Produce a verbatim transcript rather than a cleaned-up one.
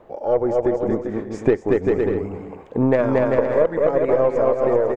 will always stick with, stick with me. Now, now, everybody else out there